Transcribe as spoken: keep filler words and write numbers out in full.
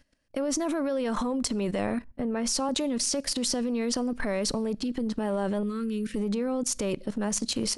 It was never really a home to me there, and my sojourn of six or seven years on the prairies only deepened my love and longing for the dear old state of Massachusetts.